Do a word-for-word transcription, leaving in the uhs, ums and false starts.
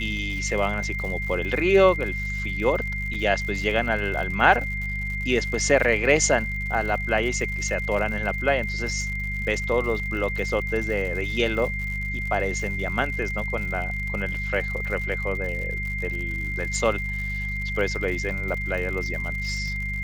y se van así como por el río, el fiord, y ya después llegan al, al mar y después se regresan a la playa y se, se atoran en la playa. Entonces ves todos los bloquesotes de, de hielo y parecen diamantes, ¿no? Con, la, con el reflejo, reflejo de, del, del sol. Entonces, por eso le dicen la playa de los diamantes.